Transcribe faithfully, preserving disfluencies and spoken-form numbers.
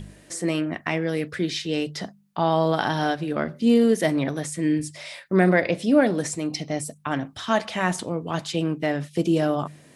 Listening, I really appreciate all of your views and your listens. Remember, if you are listening to this on a podcast or watching the video